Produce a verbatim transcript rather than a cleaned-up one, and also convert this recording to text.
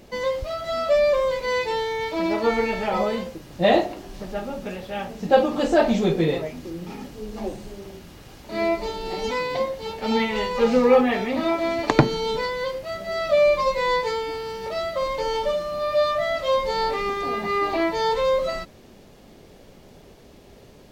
C'est à peu près ça, oui. Hein? C'est à peu près ça. C'est à peu près ça qui jouait Pélé. Mais toujours le même, hein?